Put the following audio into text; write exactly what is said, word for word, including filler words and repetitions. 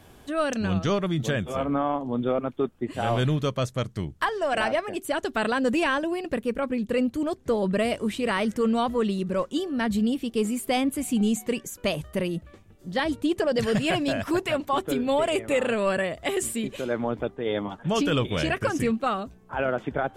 Buongiorno. Buongiorno Vincenzo. Buongiorno, buongiorno a tutti, ciao. Benvenuto a Passepartout. Allora, Grazie. Abbiamo iniziato parlando di Halloween perché proprio il trentuno ottobre uscirà il tuo nuovo libro, Immaginifiche esistenze, sinistri spettri. Già il titolo, devo dire, mi incute un po' timore e terrore. Eh sì. Il titolo è molto tema. Molto ci, eloquente. Ci racconti sì. un po'? Allora, si tratta